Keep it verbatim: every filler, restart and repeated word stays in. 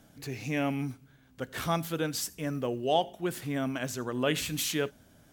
to him the confidence in the walk with him as a relationship